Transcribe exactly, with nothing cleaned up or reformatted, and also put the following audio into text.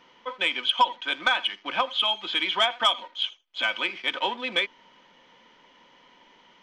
Natives hoped that magic would help solve the city's rat problems. Sadly, it only made